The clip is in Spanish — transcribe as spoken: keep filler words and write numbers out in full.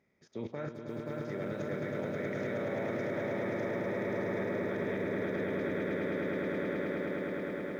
Estufas, estufas y van a ser de convección.